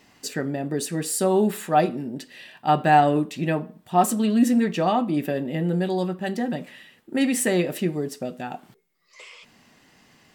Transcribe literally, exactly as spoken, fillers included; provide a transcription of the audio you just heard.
from members who are so frightened about, you know, possibly losing their job even in the middle of a pandemic. Maybe say a few words about that.